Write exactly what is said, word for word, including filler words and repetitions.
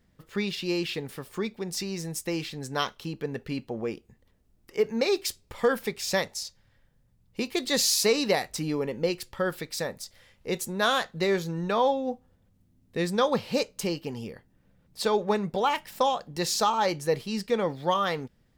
appreciation for frequencies and stations not keeping the people waiting. It makes perfect sense. He could just say that to you and it makes perfect sense. It's not, there's no, there's no hit taken here. So when Black Thought decides that he's going to rhyme